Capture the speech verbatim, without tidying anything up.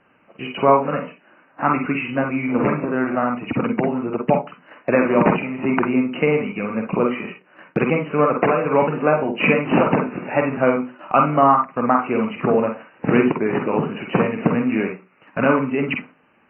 Just twelve minutes. Andy Creasy remember using the wing to their advantage, putting balls into the box at every opportunity, with Ian Kearney going the closest. But against the run of play, the Robins level, Shane Sutton heading home unmarked from Matty Owens' corner for his first goal since returning from injury. And Owens' injury